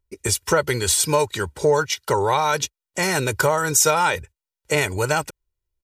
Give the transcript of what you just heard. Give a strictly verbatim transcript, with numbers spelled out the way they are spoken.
is prepping to smoke your porch, garage, and the car inside. And without the